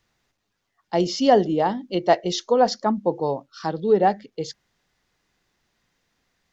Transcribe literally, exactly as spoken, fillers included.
Aisialdia eta eskolaz kanpoko jarduerak eskaintzen dituzte.